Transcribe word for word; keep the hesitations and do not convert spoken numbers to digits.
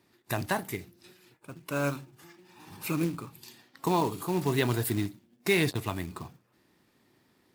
¿Cantar qué? Cantar flamenco. ¿Cómo, cómo podríamos definir qué es el flamenco?